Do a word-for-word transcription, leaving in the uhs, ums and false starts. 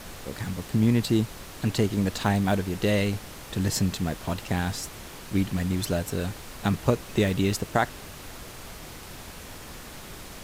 Ocampo community and taking the time out of your day to listen to my podcast, read my newsletter, and put the ideas to practice.